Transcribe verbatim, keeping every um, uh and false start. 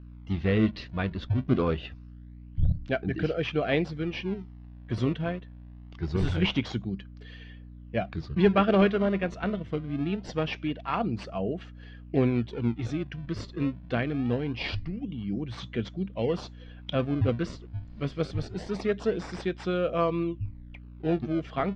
Die Welt meint es gut mit euch. Ja, wir können euch nur eins wünschen. Gesundheit. Gesundheit. Das ist das wichtigste Gut. Ja, Gesundheit. Wir machen heute mal eine ganz andere Folge. Wir nehmen zwar spät abends auf und ähm, ich sehe, du bist in deinem neuen Studio. Das sieht ganz gut aus, äh, wo du da bist. Was, was, was ist das jetzt? Ist das jetzt ähm, irgendwo Frankfurt?